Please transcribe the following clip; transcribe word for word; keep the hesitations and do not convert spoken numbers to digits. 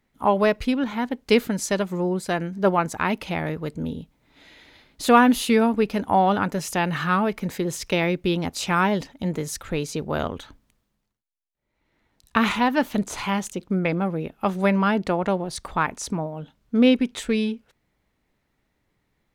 or where people have a different set of rules than the ones I carry with me. So I'm sure we can all understand how it can feel scary being a child in this crazy world. I have a fantastic memory of when my daughter was quite small, maybe three.